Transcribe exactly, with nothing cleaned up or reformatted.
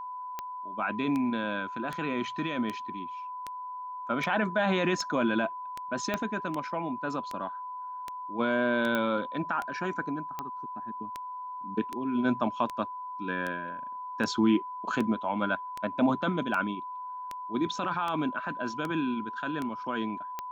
وبعدين آه، في الاخر يا يشتري يا ما يشتريش. فمش عارف بقى هي ريسك ولا لا. بس هي فكره المشروع ممتازه بصراحه. وانت ع- شايفك ان انت حاطط خطه حلوه. بتقول ان انت مخطط لتسويق وخدمه عملاء، فانت مهتم بالعميل. ودي بصراحه من احد اسباب اللي بتخلي المشروع ينجح.